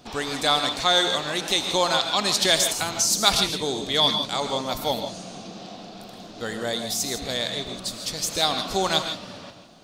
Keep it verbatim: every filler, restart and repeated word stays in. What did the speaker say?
bringing down a Caio Henrique corner on his chest and smashing the ball beyond Albon Lafont. Very rare you see a player able to chest down a corner